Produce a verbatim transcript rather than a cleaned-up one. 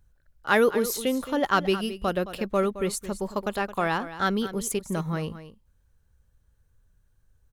আৰু উচ্ছৃঙ্খল আৱেগিক পদক্ষেপৰো পৃষ্ঠপোষকতা কৰা আমি উচিত নহয়।